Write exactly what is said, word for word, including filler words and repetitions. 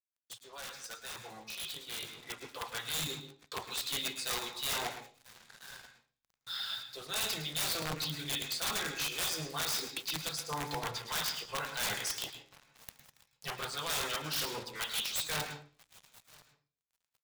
успеваете за темпом учителей, или вы проходили, пропустили целую тему, то знаете, меня зовут Юрий Александрович, я занимаюсь репетиторством по математике в Архангельске. Образование у меня высшее математическое.